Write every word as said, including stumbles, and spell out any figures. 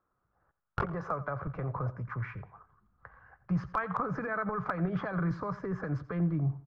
in the South African Constitution. Despite considerable financial resources and spending